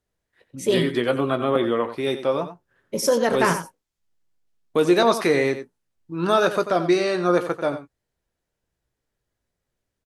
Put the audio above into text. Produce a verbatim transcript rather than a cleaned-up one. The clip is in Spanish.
Sí, llegando una nueva ideología y todo, eso es pues, verdad. pues digamos que no le fue tan bien, no le fue tan